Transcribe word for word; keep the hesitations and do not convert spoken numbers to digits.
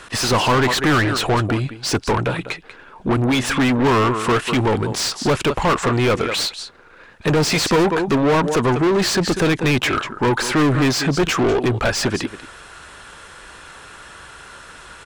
This is a hard experience, Hornby, said Thorndyke, when we three were, for a few moments, left apart from the others. And as he spoke, the warmth of a really sympathetic nature broke through his habitual impassivity.